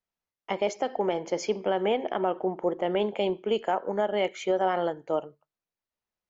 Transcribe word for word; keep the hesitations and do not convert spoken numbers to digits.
Aquesta comença simplement amb el comportament que implica una reacció davant l'entorn.